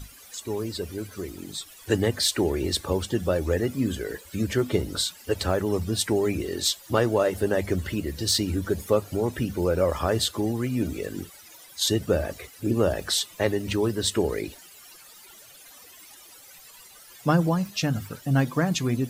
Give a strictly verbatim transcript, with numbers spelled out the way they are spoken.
Stories of your dreams. The next story is posted by Reddit user Future Kings. The title of the story is, My wife and I competed to see who could fuck more people at our high school reunion. Sit back, relax, and enjoy the story. My wife Jennifer and I graduated